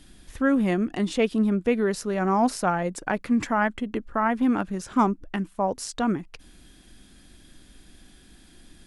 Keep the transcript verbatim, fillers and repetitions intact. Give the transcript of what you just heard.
Through him, and shaking him vigorously on all sides, I contrived to deprive him of his hump and false stomach.